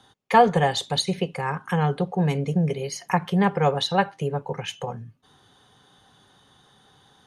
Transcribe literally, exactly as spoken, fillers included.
Caldrà especificar en el document d'ingrés a quina prova selectiva correspon.